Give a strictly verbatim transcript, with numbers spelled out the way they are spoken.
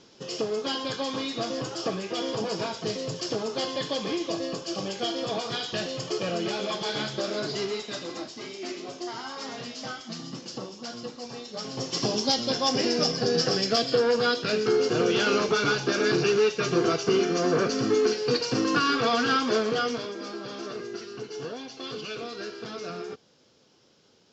Tú jugaste conmigo, conmigo tú jugaste, tú jugaste conmigo, conmigo tú jugaste, pero ya lo pagaste, recibiste tu castigo. Ay, tú jugaste conmigo, tú jugaste conmigo, conmigo tú jugaste, pero ya lo pagaste, recibiste tu castigo. Amor, amor, amor, un consuelo de espada.